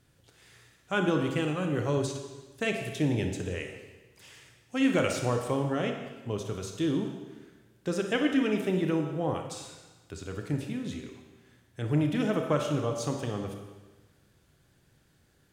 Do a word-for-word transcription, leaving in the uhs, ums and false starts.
I'm Bill Buchanan, I'm your host. Thank you for tuning in today. Well, you've got a smartphone, right? Most of us do. Does it ever do anything you don't want? Does it ever confuse you? And when you do have a question about something on the